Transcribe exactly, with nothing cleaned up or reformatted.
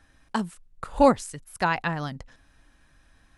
Of course it's Sky Island.